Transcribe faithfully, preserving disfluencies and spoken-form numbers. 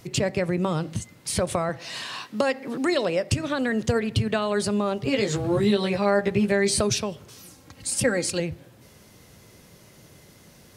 check every month so far. But really, at two hundred thirty-two dollars a month, it is really hard to be very social. Seriously.